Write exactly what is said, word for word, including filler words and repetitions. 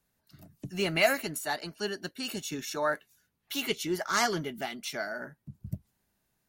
The American set included the Pikachu short, "Pikachu's Island Adventure".